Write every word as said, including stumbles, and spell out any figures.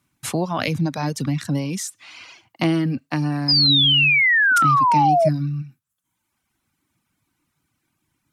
voor al even naar buiten ben geweest. En um, even kijken.